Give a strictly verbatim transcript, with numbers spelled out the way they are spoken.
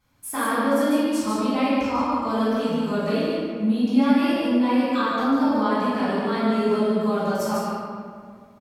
सार्वजनिक छविलाई थप कलङ्कित गर्दै मिडियाले उनलाई आतङ्कवादीका रूपमा लेबल गर्दछ।